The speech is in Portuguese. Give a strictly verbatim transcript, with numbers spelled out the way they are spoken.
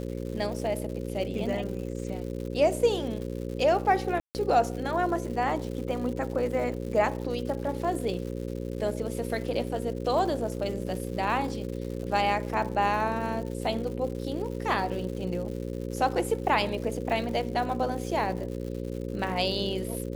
Não só essa pizzaria, que né? delícia. E assim, eu particularmente gosto. Não é uma cidade que tem muita coisa gratuita pra fazer. Então, se você for querer fazer todas as coisas da cidade, vai acabar saindo um pouquinho caro, entendeu? Só com esse Prime. Com esse Prime deve dar uma balanceada. Mas